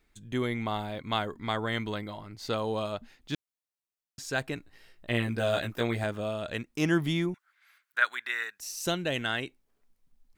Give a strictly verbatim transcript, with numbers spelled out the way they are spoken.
doing my my my rambling on. So uh, just a second, and uh, and then we have uh, an interview that we did Sunday night